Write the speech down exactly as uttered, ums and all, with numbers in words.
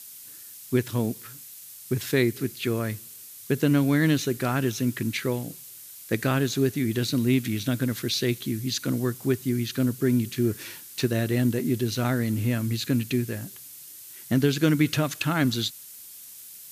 with hope, with faith, with joy, with an awareness that God is in control, that God is with you. He doesn't leave you. He's not going to forsake you. He's going to work with you. He's going to bring you to, to that end that you desire in him. He's going to do that. And there's going to be tough times. There's